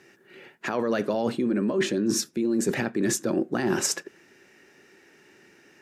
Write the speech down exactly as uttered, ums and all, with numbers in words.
However, like all human emotions, feelings of happiness don't last.